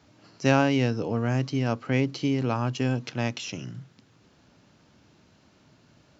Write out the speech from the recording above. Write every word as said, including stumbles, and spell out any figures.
There is already a pretty large collection.